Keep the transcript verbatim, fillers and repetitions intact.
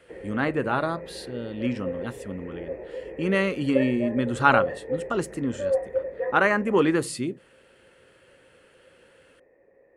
United Arabs Legion, δεν θυμάμαι που λέγεται. Είναι με τους Άραβες, με τους Παλαιστίνιους ουσιαστικά. Άρα η αντιπολίτευση